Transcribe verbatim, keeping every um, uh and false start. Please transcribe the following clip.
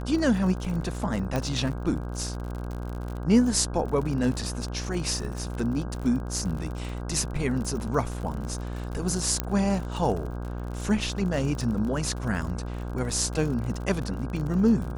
Do you know how he came to find Daddy Jacques' boots? Near the spot where we noticed the traces of the neat boots and the disappearance of the rough ones, there was a square hole, freshly made in the moist ground, where a stone had evidently been removed.